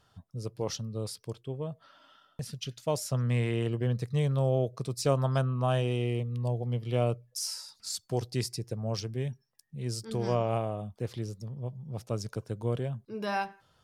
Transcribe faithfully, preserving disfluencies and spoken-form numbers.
започне да спортува. Мисля, че това са ми любимите книги, но като цяло на мен най-много ми влияят спортистите, може би. И за това mm-hmm. те влизат в, в тази категория. Да.